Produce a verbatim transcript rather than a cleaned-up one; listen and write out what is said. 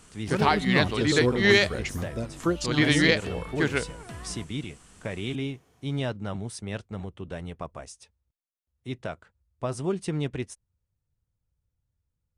就他与人所立的约，所立的约就是。 в Сибири, Карелии и ни одному смертному туда не попасть. Итак, позвольте мне представить.